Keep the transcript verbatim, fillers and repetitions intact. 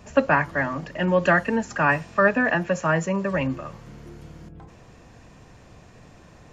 the background and will darken the sky, further emphasizing the rainbow.